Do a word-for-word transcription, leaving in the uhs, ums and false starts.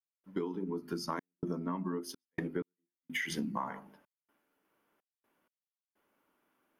The building was designed with a number of sustainability features in mind.